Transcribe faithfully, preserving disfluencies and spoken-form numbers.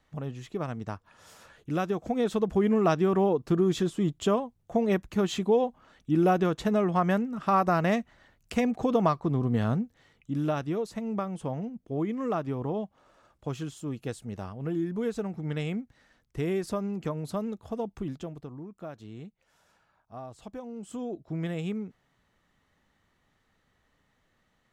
보내주시기 바랍니다. 일라디오 콩에서도 보이는 라디오로 들으실 수 있죠. 콩 앱 켜시고 일라디오 채널 화면 하단에 캠코더 마크 누르면 일라디오 생방송 보이는 라디오로 보실 수 있겠습니다. 오늘 일 부에서는 국민의힘 대선 경선 컷오프 일정부터 룰까지 아, 서병수 국민의힘